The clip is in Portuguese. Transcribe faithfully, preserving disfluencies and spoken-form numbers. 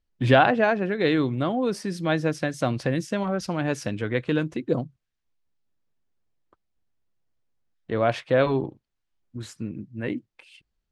Já, já, já joguei. O- Não esses mais recentes, não. Não sei nem se tem uma versão mais recente. Joguei aquele antigão. Eu acho que é o, o Snake.